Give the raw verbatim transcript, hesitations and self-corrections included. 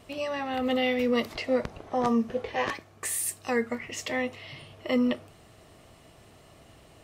Me and my mom and I we went to um Patak's, our grocery store, and